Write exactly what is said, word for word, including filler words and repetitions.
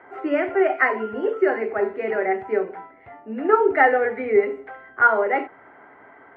Siempre al inicio de cualquier oración. Nunca lo olvides. Ahora